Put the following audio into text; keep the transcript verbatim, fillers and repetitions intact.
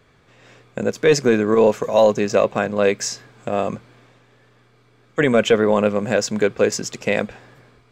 And that's basically the rule for all of these alpine lakes. Um, pretty much every one of them has some good places to camp.